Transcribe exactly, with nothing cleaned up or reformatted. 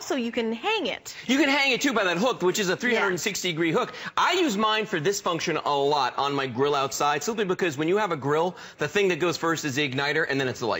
So you can hang it. You can hang it too by that hook, which is a three hundred sixty degree yeah. hook. I use mine for this function a lot on my grill outside, simply because when you have a grill, the thing that goes first is the igniter, and then it's the light.